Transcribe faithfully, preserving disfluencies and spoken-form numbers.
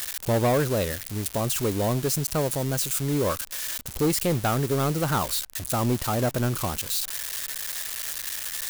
Twelve hours later, in response to a long-distance telephone message from New York, the police came bounding around to the house and found me tied up and unconscious.